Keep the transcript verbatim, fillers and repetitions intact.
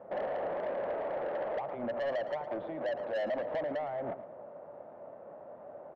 Blocking the front of that track, we see that uh, number twenty-nine.